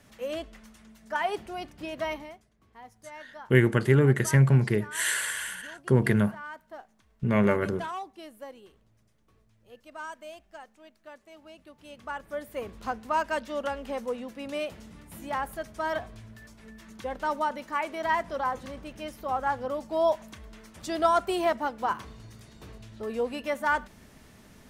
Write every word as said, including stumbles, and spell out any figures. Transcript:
एक कई ट्वीट किए गए हैं hashtag Oye, compartí la ubicación como que como que no. No, la verdad. के जरिए एक के बाद एक ट्वीट करते हुए, क्योंकि एक बार फिर से भगवा का जो रंग है वो यूपी में सियासत पर चढ़ता हुआ दिखाई दे रहा है। तो राजनीति के सौदागरों को चुनौती है भगवा। तो योगी के साथ